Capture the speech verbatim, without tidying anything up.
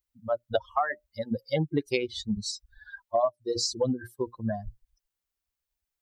but the heart and the implications of this wonderful command.